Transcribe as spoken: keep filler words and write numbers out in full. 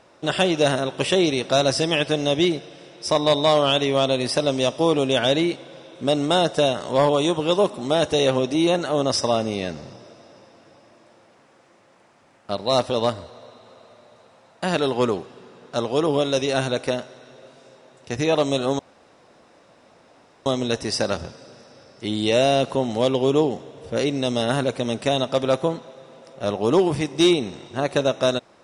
نحيدة القشيري قال سمعت النبي صلى الله عليه وآله وسلم يقول لعلي من مات وهو يبغضك مات يهوديا أو نصرانيا. الرافضة أهل الغلو، الغلو هو الذي أهلك كثيرا من الأمم التي سلفت. إياكم والغلو فإنما أهلك من كان قبلكم الغلو في الدين، هكذا قال